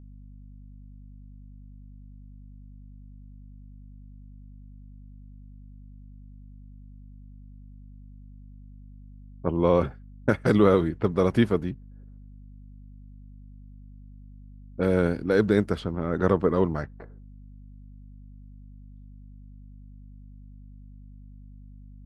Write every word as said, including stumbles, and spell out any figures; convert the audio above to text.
الله. حلو قوي. طب ده لطيفه دي. آه لا، ابدا انت عشان هجرب الاول معاك.